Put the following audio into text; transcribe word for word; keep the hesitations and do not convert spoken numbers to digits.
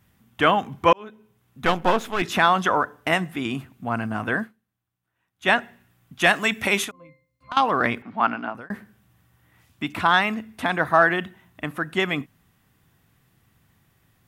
Don't, bo- don't boastfully challenge or envy one another. Gent- gently, patiently tolerate one another. Be kind, tender-hearted, and forgiving.